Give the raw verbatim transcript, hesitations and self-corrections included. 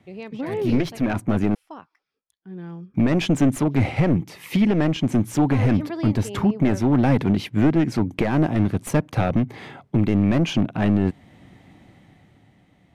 die mich zum ersten Mal sehen. Menschen sind so gehemmt. Viele Menschen sind so gehemmt. Und das tut mir so leid. Und ich würde so gerne ein Rezept haben, um den Menschen eine